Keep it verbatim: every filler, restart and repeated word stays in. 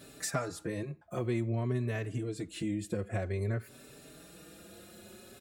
ex-husband of a woman that he was accused of having an affair.